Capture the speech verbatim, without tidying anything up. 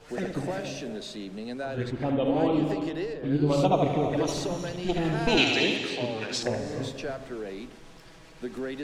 with a question this evening, and that is, why do you think it is that so many have called Romans chapter eight the greatest